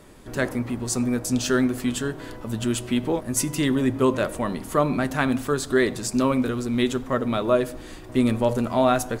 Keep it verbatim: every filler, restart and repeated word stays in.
Protecting people is something that's ensuring the future of the Jewish people, and C T A really built that for me. From my time in first grade, just knowing that it was a major part of my life, being involved in all aspects